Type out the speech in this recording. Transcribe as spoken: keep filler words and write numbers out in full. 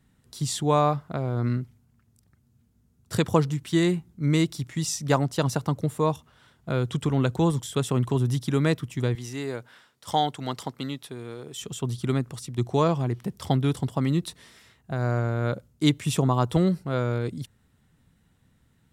qui soit euh, très proche du pied, mais qui puisse garantir un certain confort euh, tout au long de la course, donc que ce soit sur une course de dix kilomètres où tu vas viser euh, trente ou moins de trente minutes euh, sur, sur dix kilomètres pour ce type de coureur, allez, peut-être trente-deux, trente-trois minutes. Euh, et puis sur marathon, euh, il